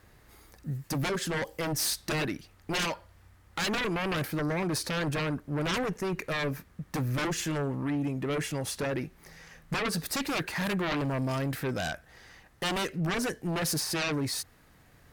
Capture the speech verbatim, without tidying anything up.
devotional and study. Now, I know in my mind for the longest time, John, when I would think of devotional reading, devotional study, there was a particular category in my mind for that. And it wasn't necessarily